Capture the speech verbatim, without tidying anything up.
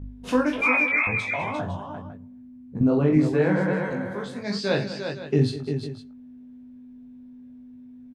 Furniture. It's odd. And the lady's there, and the first thing I said is, is, is